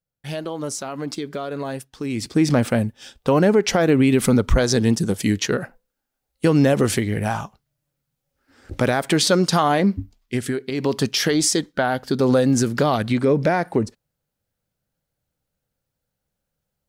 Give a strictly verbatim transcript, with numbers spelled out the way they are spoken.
handle the sovereignty of God in life, please, please, my friend, don't ever try to read it from the present into the future. You'll never figure it out. But after some time, if you're able to trace it back through the lens of God, you go backwards.